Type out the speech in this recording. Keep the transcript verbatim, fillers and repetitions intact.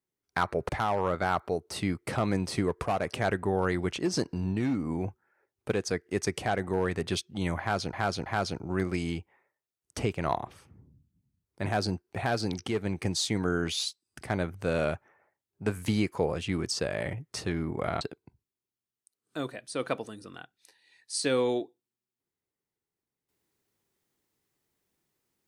Apple power of Apple to come into a product category which isn't new, but it's a it's a category that just, you know, hasn't hasn't hasn't really taken off and hasn't hasn't given consumers kind of the the vehicle, as you would say, to uh, okay, so a couple things on that. So